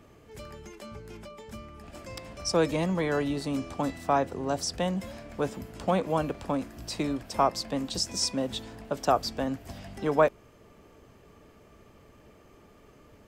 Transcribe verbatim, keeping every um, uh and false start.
So again, we are using zero point five left spin with zero point one to zero point two top spin, just a smidge of top spin. Your white